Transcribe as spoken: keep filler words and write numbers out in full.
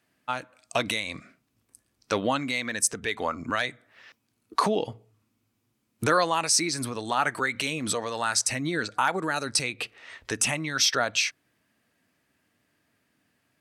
a game. The one game, and it's the big one, right? Cool. There are a lot of seasons with a lot of great games over the last ten years. I would rather take the ten-year stretch